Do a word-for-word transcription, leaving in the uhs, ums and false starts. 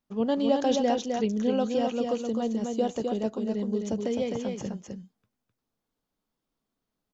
Sorbonan irakaslea kriminologia arloko zenbait nazioarteko erakunderen bultzatzailea izan zen.